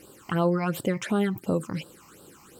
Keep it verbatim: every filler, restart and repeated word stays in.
hour of their triumph over him.